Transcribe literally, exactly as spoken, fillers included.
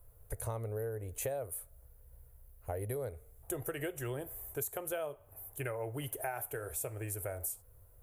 the common rarity, Chev. How you doing? Doing pretty good, Julian. This comes out, you know, a week after some of these events.